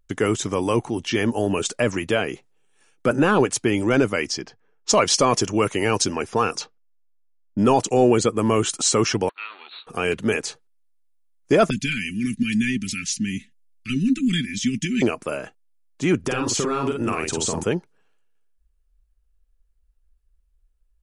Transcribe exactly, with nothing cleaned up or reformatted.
to go to the local gym almost every day, but now it's being renovated, so I've started working out in my flat. Not always at the most sociable hours, I admit. The other day, one of my neighbours asked me, "I wonder what it is you're doing up there. Do you dance around at night or something?"